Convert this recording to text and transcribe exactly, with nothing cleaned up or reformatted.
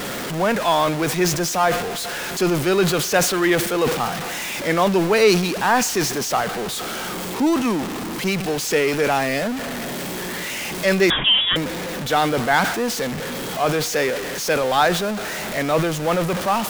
went on with his disciples to the village of Caesarea Philippi. And on the way, he asked his disciples, "Who do people say that I am?" And they said, "John the Baptist, and others say, said Elijah, and others one of the prophets."